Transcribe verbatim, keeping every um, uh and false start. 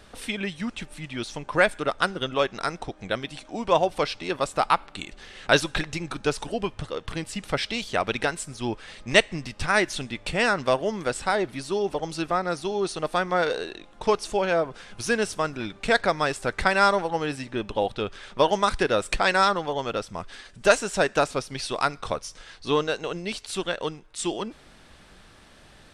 viele YouTube-Videos von Craft oder anderen Leuten angucken, damit ich überhaupt verstehe, was da abgeht. Also den, das grobe Prinzip verstehe ich ja, aber die ganzen so netten Details und die Kern, warum, weshalb, wieso, warum Sylvanas so ist und auf einmal äh, kurz vorher Sinneswandel, Kerkermeister, keine Ahnung, warum er die Siegel brauchte. Warum macht er das? Keine Ahnung, warum er das macht. Das ist halt das, was mich so ankotzt. So und, und nicht zu... und zu un